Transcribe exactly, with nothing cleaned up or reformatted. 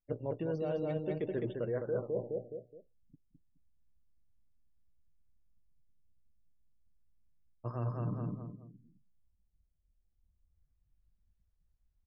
¿No tienes nada en mente que te gustaría hacer? Ajá, ajá, ajá, ajá.